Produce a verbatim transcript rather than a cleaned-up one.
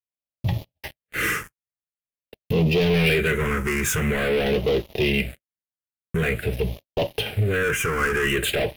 Well, generally they're going to be somewhere around about the length of the butt there, so either you'd stop